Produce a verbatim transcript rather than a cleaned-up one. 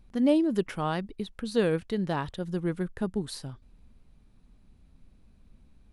The name of the tribe is preserved in that of the river Kabusa.